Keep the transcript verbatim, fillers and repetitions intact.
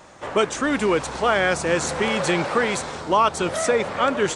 But true to its class, as speeds increase, lots of safe understeer